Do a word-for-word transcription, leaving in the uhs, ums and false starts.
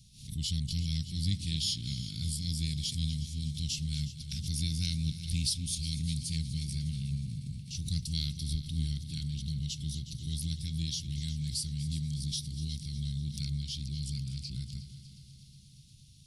találkozik, és ez azért is nagyon fontos, mert hát azért az elmúlt tíz-húsz-harminc évben azért nagyon sokat változott Újhartyán és Dabas között a közlekedés. Még emlékszem, én gimnazista voltam, meg utána is így lazán át lehetett